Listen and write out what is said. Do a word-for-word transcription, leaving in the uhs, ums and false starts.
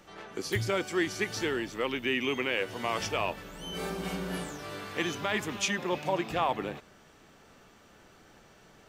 The six oh three six series of L E D luminaire from our staff. It is made from tubular polycarbonate.